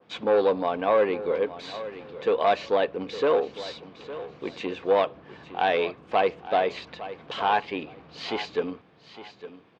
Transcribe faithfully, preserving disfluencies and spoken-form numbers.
smaller minority groups to isolate themselves, which is what a faith-based party system